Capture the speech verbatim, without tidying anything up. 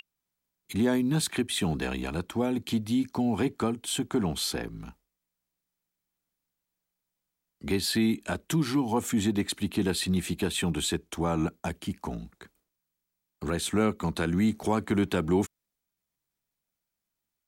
Il y a une inscription derrière la toile qui dit qu'on récolte ce que l'on sème. Gacy a toujours refusé d'expliquer la signification de cette toile à quiconque. Ressler, quant à lui, croit que le tableau